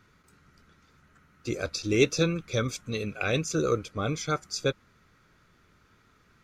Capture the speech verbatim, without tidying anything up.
Die Athleten kämpften in Einzel- und Mannschaftswettbewerben